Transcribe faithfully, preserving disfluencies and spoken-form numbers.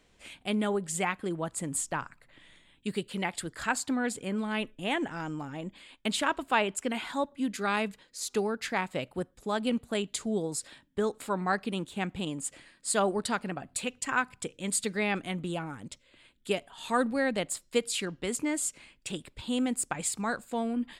and know exactly what's in stock. You could connect with customers inline and online, and Shopify, it's going to help you drive store traffic with plug-and-play tools built for marketing campaigns. So we're talking about TikTok to Instagram and beyond. Get hardware that fits your business, take payments by smartphone,